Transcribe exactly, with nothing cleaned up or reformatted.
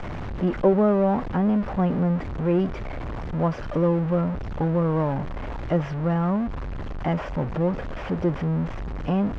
The overall unemployment rate was lower overall, as well as for both citizens and